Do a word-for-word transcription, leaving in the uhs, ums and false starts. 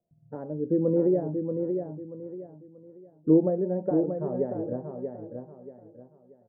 อ่านหนังสือพิมพ์วันนี้หรือยังพิมพ์วันนี้หรือยังพิมพ์วันนี้หรือยังรู้ไหมเรื่องนั้นกลายเป็นข่าวใหญ่แล้วข่าวใหญ่แล้ว